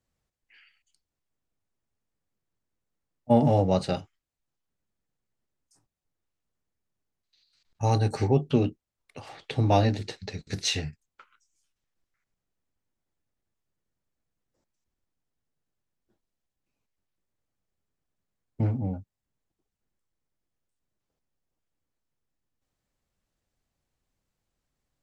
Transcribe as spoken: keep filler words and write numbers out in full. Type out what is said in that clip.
어, 어, 맞아. 아, 근데 그것도 돈 많이 들 텐데, 그치? 응, 응.